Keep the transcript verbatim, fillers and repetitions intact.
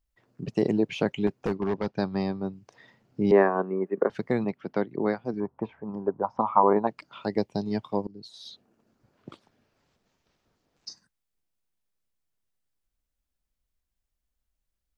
بتقلب شكل التجربة تمامًا، يعني تبقى فاكر إنك في طريق واحد وتكتشف إن اللي بيحصل حوالينك حاجة تانية خالص.